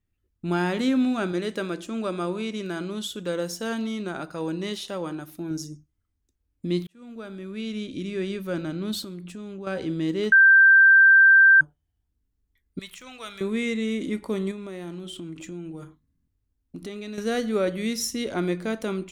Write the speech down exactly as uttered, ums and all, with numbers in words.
Mwalimu ameleta machungwa mawili na nusu darasani na akaonesha wanafunzi. Michungwa miwili iliyoiva na nusu mchungwa imeleta. Michungwa miwili iko nyuma ya nusu mchungwa. Mtengenezaji wa juisi amekata mchungwa